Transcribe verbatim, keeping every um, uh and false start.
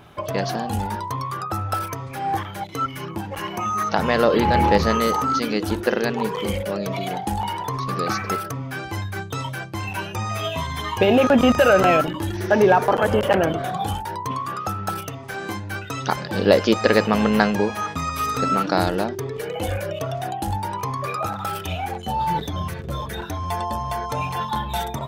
biasanya tak meloi kan biasanya sing gak cheater kan itu wong India sing gak script ini kok cheater kan kan dilapor ke cheater kan tak lek cheater ket mang menang bu ket mang kalah